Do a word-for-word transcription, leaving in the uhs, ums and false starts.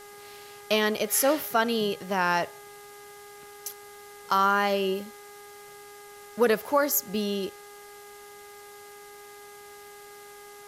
And it's so funny that I would, of course, be